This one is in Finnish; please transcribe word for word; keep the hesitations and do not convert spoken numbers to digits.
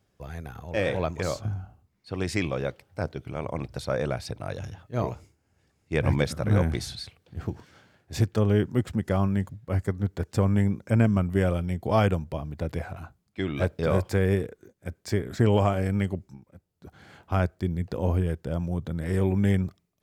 enää ole ei, olemassa. Joo. Se oli silloin ja täytyy kyllä olla on, että sai elää sen ajan ja joo. olla hieno mestari opissa silloin. Juhu. Ja sitten oli yksi, mikä on niinku, ehkä nyt, että se on niin enemmän vielä niinku aidompaa, mitä tehdään. Kyllä, et, joo. Et se ei, et se, silloinhan ei niinku, et haettiin niitä ohjeita ja muuta, niin ei ollut niin